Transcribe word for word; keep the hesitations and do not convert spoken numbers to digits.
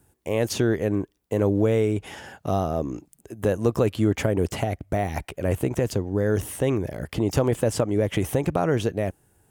answer in in a way um, that looked like you were trying to attack back. And I think that's a rare thing there. Can you tell me if that's something you actually think about, or is it not?